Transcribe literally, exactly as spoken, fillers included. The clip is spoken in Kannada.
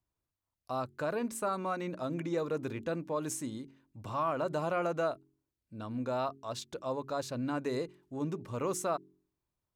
ಆ ಕರೆಂಟ್ ಸಾಮಾನಿನ್ ಅಂಗ್ಡಿಯವ್ರದ್ ರಿಟರ್ನ್ ಪಾಲಿಸಿ ಭಾಳ ಧಾರಾಳದ, ನಮ್ಗ ಅಷ್ಟ್ ಅವಕಾಶ್ ಅನ್ನದೇ ಒಂದ್ ಭರೋಸಾ.